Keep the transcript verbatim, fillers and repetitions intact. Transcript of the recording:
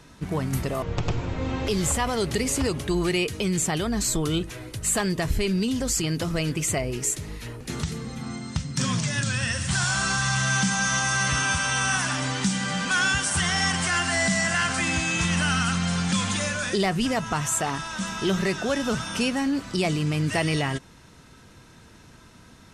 Encuentro. El sábado trece de octubre en Salón Azul, Santa Fe mil doscientos veintiséis. La vida pasa, los recuerdos quedan y alimentan el alma.